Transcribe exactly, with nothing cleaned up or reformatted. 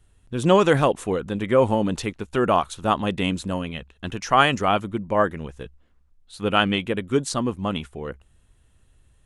There's no other help for it than to go home and take the third ox without my dame's knowing it, and to try and drive a good bargain with it, so that I may get a good sum of money for it.